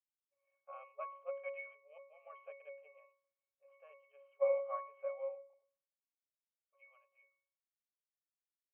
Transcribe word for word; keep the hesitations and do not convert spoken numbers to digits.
Um, let's let's go do one, one more second opinion. Instead, you just swallow hard and you say, well, what do you want to do?